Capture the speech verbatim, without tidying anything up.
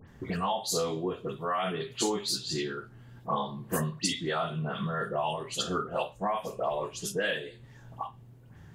We can also, with a variety of choices here, um, from T P I to net merit dollars to herd health profit dollars today,